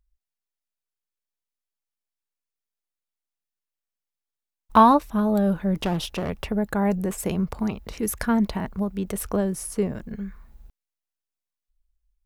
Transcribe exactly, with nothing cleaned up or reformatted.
All follow her gesture to regard the same point, whose content will be disclosed soon.